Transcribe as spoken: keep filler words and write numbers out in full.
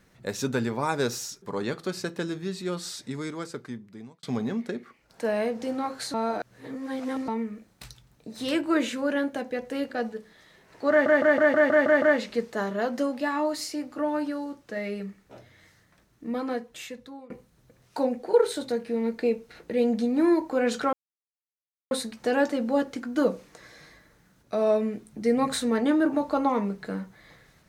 Esi dalyvavęs projektuose televizijos įvairiuose, kaip Dainuok su manim, taip? Taip, Dainuok su manim. Jeigu žiūrint apie tai, kad kur aš gitarą daugiausiai grojau, tai mano šitų konkursų tokių, nu, kaip renginių, kur aš grojau su gitara, tai buvo tik du. Um, Dainuok su manim ir Mokonomika.